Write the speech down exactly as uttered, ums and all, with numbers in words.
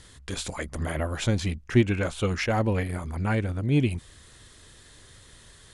disliked the man ever since he treated us so shabbily on the night of the meeting.